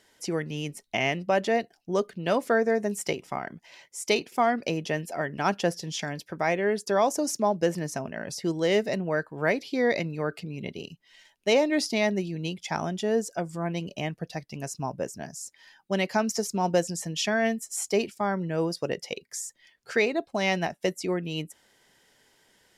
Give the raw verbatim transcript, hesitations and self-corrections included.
your needs and budget, look no further than State Farm. State Farm agents are not just insurance providers, they're also small business owners who live and work right here in your community. They understand the unique challenges of running and protecting a small business. When it comes to small business insurance, State Farm knows what it takes. Create a plan that fits your needs